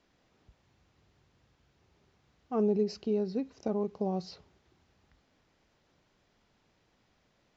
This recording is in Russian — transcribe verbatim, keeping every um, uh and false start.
английский язык второй класс